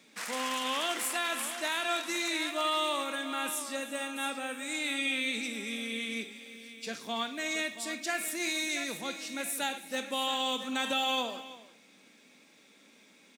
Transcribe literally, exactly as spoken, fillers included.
قرص از در و دیوار مسجد نبوی که خانه چه کسی حکم سد باب نداد.